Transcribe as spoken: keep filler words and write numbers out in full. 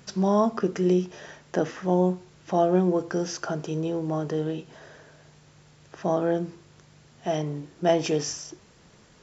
more quickly the for foreign workers continued moderate foreign and measures